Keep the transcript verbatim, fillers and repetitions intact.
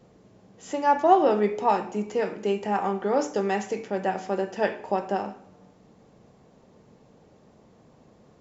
Singapore will report detailed data on gross domestic product for the third quarter